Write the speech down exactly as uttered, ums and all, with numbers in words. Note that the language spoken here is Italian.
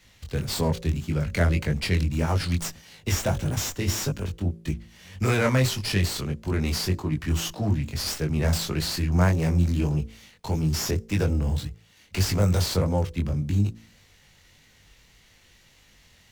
La sorte di chi varcava i cancelli di Auschwitz è stata la stessa per tutti. Non era mai successo, neppure nei secoli più oscuri, che si sterminassero esseri umani a milioni come insetti dannosi, che si mandassero a morte i bambini